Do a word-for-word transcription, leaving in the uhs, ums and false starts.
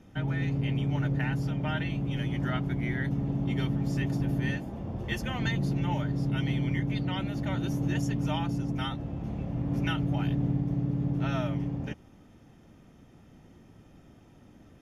highway and you want to pass somebody, you know, you drop a gear, you go from sixth to fifth, it's gonna make some noise. I mean, when you're getting on this car, this this exhaust is not it's not quiet. Um,